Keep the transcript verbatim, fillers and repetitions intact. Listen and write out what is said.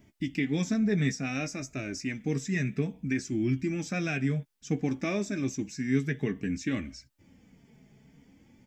y que gozan de mesadas hasta de cien por ciento de su último salario soportados en los subsidios de Colpensiones.